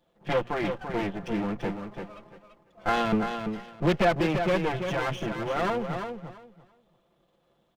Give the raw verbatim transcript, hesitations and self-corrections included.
feel free, please, if you want to. Um, with that being said, there's Josh as well.